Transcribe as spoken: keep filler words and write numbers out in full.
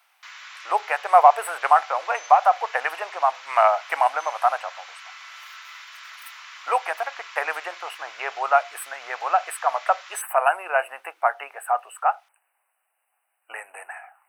لوگ کہتے ہیں، میں واپس اس ڈیمانڈ پہ آؤں گا، ایک بات آپ کو ٹیلی ویژن کے معاملے میں بتانا چاہتا ہوں دوستوں. لوگ کہتے ہیں نا کہ ٹیلی ویژن پہ اس نے یہ بولا، اس نے یہ بولا، اس کا مطلب اس فلانی راجنیتک پارٹی کے ساتھ اس کا لین دین ہے.